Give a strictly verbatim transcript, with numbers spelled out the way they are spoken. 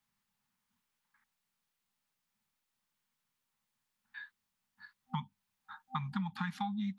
あ、あのでも体操着